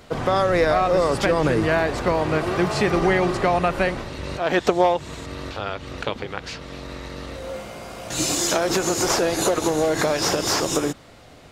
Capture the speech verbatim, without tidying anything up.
The barrier, oh, the oh Johnny. Yeah, it's gone. The, you see the wheel's gone, I think. I hit the wall. Uh, copy, Max. I just have to say, incredible work, guys. That's unbelievable.